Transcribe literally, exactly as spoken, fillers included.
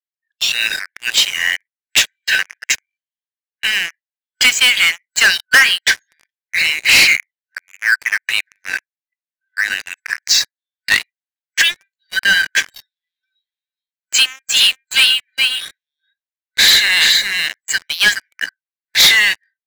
是很多钱，宠他们的宠物。嗯，这些人叫爱宠人士。American people that really love pets. 对，中国的宠物经济微微是是怎么样的？是